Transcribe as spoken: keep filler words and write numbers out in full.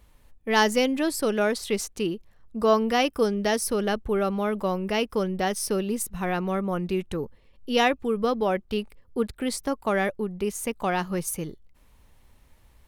ৰাজেন্দ্ৰ চোলৰ সৃষ্টি গংগাইকোণ্ডাচোলাপুৰমৰ গংগাইকোণ্ডাচোলিছভাৰামৰ মন্দিৰটো ইয়াৰ পূৰ্বৱৰ্তীক উৎকৃষ্ট কৰাৰ উদ্দেশ্যে কৰা হৈছিল।